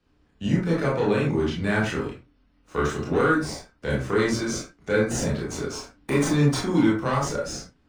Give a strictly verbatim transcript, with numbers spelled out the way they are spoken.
You pick up a language naturally, first with words, then phrases, then sentences. It's an intuitive process.